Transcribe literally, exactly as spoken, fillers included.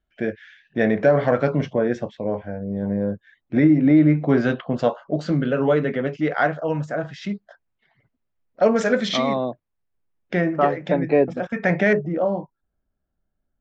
يعني بتعمل حركات مش كويسه بصراحه، يعني يعني ليه ليه ليه كويزات تكون صعبه؟ اقسم بالله رويده جابت لي، عارف اول مساله في الشيت، اول مساله في الشيت اه، كان بتاعت كانت التنكات دي. مساله التنكات دي اه.